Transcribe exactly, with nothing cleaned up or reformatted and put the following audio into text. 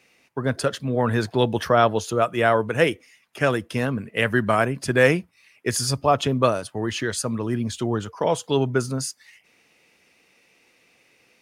We're going to touch more on his global travels throughout the hour. But hey, Kelly, Kim, and everybody, today it's the Supply Chain Buzz, where we share some of the leading stories across global business